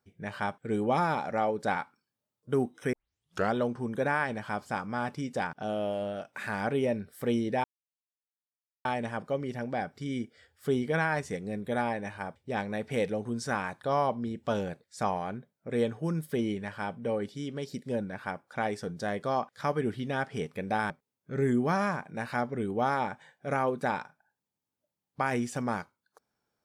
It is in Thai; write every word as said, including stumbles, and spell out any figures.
นะครับหรือว่าเราจะดูคลิปการลงทุนก็ได้นะครับสามารถที่จะเอ่อหาเรียนฟรีได้ได้นะครับก็มีทั้งแบบที่ฟรีก็ได้เสียเงินก็ได้นะครับอย่างในเพจลงทุนศาสตร์ก็มีเปิดสอนเรียนหุ้นฟรีนะครับโดยที่ไม่คิดเงินนะครับใครสนใจก็เข้าไปดูที่หน้าเพจกันได้หรือว่านะครับหรือว่าเราจะไปสมัคร